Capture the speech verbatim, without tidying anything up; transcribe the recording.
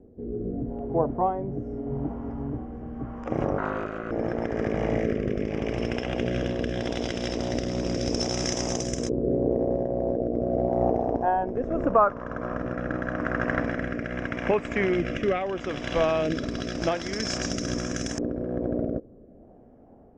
Four primes. And this was about close to two hours of uh, not used.